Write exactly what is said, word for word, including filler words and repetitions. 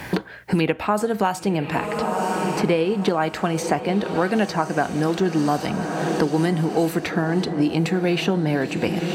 who made a positive, lasting impact. Today, July twenty-second, we're going to talk about Mildred Loving, the woman who overturned the interracial marriage ban.